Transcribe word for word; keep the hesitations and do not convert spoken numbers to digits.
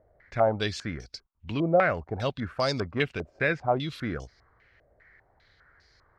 time they see it. Blue Nile can help you find the gift that says how you feel.